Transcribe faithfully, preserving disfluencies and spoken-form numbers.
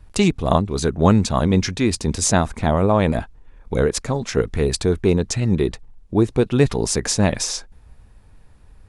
Tea plant was at one time introduced into South Carolina, where its culture appears to have been attended with but little success.